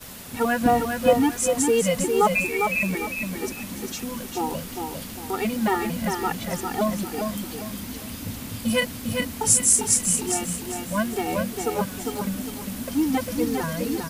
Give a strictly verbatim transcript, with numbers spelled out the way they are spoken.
However, he had never succeeded in loving a woman as much as a tulip bulb, or any man as much as an elder. He had, he had lost sixty when, one day, someone told him, "Have you never been married?"